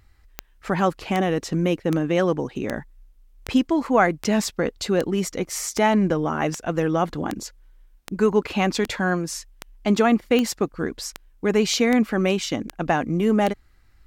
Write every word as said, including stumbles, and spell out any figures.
for Health Canada to make them available here. People who are desperate to at least extend the lives of their loved ones. Google cancer terms and join Facebook groups where they share information about new medicine.